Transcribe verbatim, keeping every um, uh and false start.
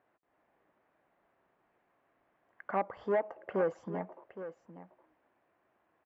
Капхед песня, песня.